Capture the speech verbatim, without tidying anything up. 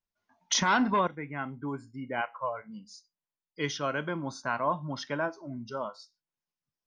چند بار بگم دزدی در کار نیست؟ اشاره به مستراح مشکل از اونجاست.